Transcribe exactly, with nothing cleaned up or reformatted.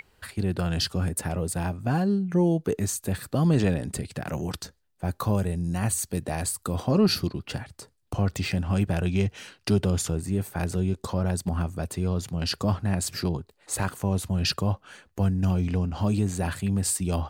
اخیر دانشگاه طراز اول رو به استخدام جننتک در آورد و کار نصب دستگاه ها رو شروع کرد. پارتیشن هایی برای جداسازی فضای کار از محوطه آزمایشگاه نصب شد. سقف آزمایشگاه با نایلون های ضخیم سیاه